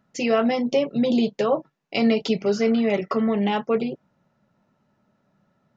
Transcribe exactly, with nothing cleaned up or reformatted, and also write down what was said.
Sucesivamente militó en equipos de nivel como Napoli,